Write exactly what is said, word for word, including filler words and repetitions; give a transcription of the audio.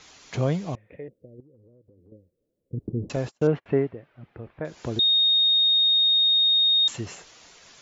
Drawing on case studies around the world, the professors say that a perfect policy exists.